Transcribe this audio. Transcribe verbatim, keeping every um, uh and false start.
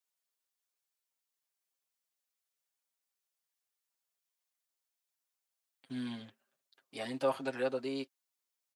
إمم. يعني أنت واخد الرياضة دي